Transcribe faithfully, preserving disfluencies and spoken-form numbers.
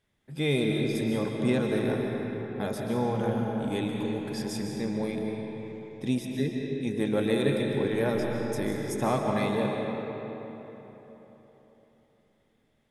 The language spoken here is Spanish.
Que el señor pierde a, a la señora y él como que se siente muy triste y de lo alegre que podría, se estaba con ella.